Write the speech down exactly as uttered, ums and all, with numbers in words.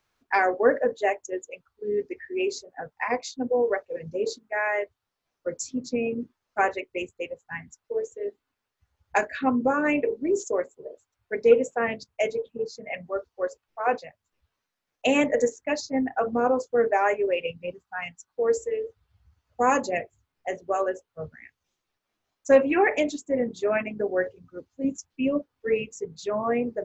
Our work objectives include the creation of actionable recommendation guides for teaching project-based data science courses, a combined resource list for data science education and workforce projects, and a discussion of models for evaluating data science courses, projects, as well as programs. So if you're interested in joining the working group, please feel free to join the